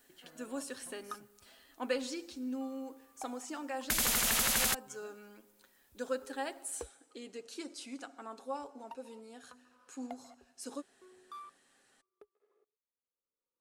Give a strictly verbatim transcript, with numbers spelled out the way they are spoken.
de Vaux sur Seine. En Belgique, nous sommes aussi engagés dans un endroit de, de retraite et de quiétude, un endroit où on peut venir pour se reposer.